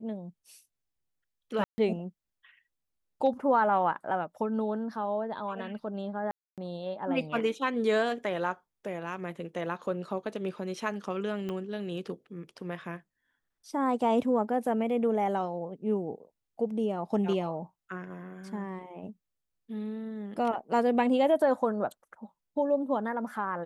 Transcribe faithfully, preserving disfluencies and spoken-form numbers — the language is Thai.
หนึ่งหมายถึงกรุ๊ปทัวร์เราอะเราแบบคนนู้นเขาจะเอาอันนั้นคนนี้เขาจะนี้อะไรมีคอเงี้นยดิชันเยอะแต่ละแต่ละหมายถึงแต่ละคนเขาก็จะมีคอนดิชันเขาเรื่องนู้นเรื่องนี้ถูกถูกไหมคะใช่ไกด์ทัวร์ก็จะไม่ได้ดูแลเราอยู่กรุ๊ปเดียวคนเดียวอ่าใช่ อืมก็เราจะบางทีก็จะเจอคนแบบผู้ร่วมทัวร์น่ารำคาญ